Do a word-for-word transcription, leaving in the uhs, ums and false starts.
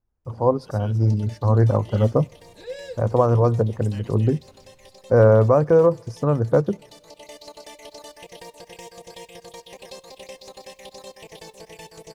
خالص، كان عندي شهرين أو ثلاثة. آه، طبعا الوالدة اللي كانت بتقول لي. آه بعد كده رحت السنة اللي فاتت.